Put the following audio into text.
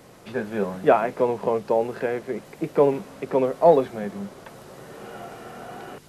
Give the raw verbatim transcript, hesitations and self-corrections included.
Als je dat wil. Hè? Ja, ik kan hem gewoon tanden geven. Ik, ik, kan hem, ik kan er alles mee doen.